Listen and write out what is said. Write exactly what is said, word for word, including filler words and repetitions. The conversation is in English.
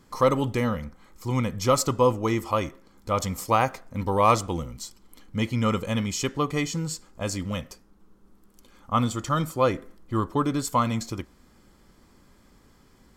Credible daring, flew in at just above wave height, dodging flak and barrage balloons, making note of enemy ship locations as he went. On his return flight, he reported his findings to the